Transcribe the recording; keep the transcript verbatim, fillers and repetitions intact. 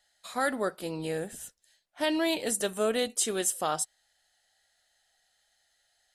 Hard-working youth, Henry is devoted to his foster.